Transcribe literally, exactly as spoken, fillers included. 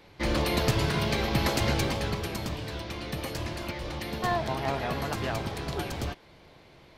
Con heo này không có lắp dầu.